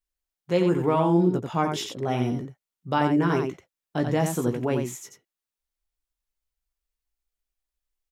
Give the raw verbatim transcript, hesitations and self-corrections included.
They would roam the parched land, by night a desolate waste.